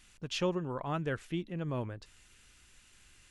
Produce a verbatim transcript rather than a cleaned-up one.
The children were on their feet in a moment.